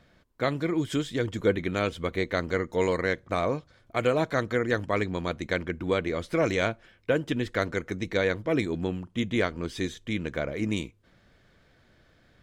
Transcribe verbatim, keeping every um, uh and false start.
Kanker usus yang juga dikenal sebagai kanker kolorektal adalah kanker yang paling mematikan kedua di Australia dan jenis kanker ketiga yang paling umum didiagnosis di negara ini.